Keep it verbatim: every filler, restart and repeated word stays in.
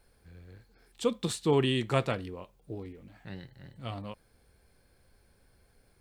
えー、ちょっとストーリー語りは多いよね、うんうん、あの